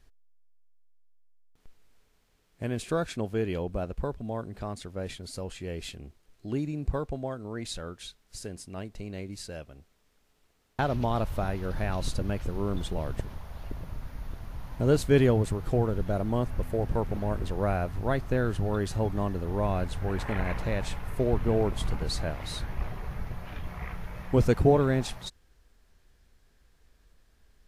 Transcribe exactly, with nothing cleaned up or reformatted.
An instructional video by the Purple Martin Conservation Association, leading purple martin research since nineteen eighty-seven. How to modify your house to make the rooms larger. Now this video was recorded about a month before purple martins arrived. Right there is where he's holding onto the rods where he's going to attach four gourds to this house. With a quarter inch